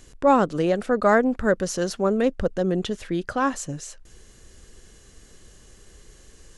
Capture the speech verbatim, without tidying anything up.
Broadly and for garden purposes, one may put them into three classes.